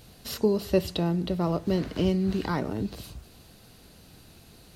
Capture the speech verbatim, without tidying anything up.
school system development in the islands.